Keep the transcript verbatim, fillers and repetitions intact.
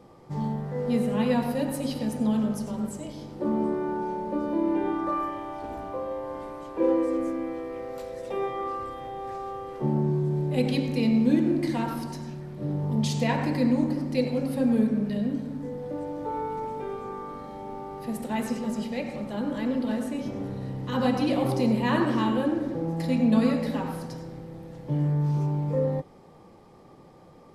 Jesaja vierzig, Vers neunundzwanzig. Er gibt den Müden Kraft und Stärke genug den Unvermögenden. Vers dreißig lasse ich weg und dann einunddreißig. Aber die auf den Herrn harren, kriegen neue Kraft.